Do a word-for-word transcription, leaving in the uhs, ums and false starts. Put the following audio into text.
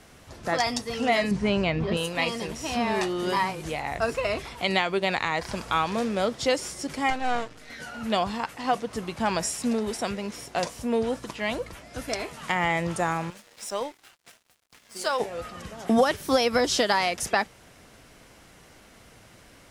That's cleansing, cleansing and being nice and, and smooth. Nice. Yes. Okay. And now we're gonna add some almond milk just to kind of, you know, help it to become a smooth, something, a smooth drink. Okay. And um, so. So, what flavor should I expect?